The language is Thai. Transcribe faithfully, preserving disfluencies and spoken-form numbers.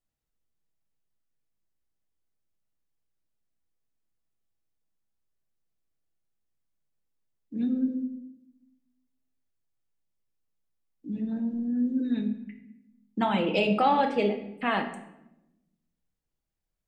อืม อืมหน่อยเองก็ทีละค่ะ